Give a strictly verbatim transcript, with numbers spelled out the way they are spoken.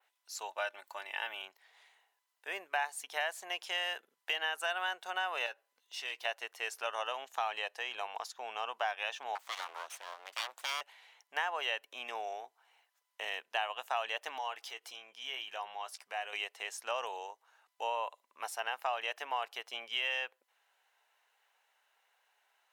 صحبت میکنی امین. ببین بحثی که هست اینه که به نظر من تو نباید شرکت تسلا رو، حالا اون فعالیت‌های ایلان ماسک و اونا رو بقیه‌اش موافقم واسه میگم که نباید اینو در واقع فعالیت مارکتینگی ایلان ماسک برای تسلا رو با مثلا فعالیت مارکتینگی